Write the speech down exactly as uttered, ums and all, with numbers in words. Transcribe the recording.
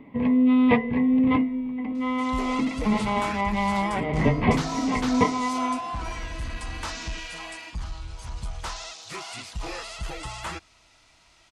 This is West Coast.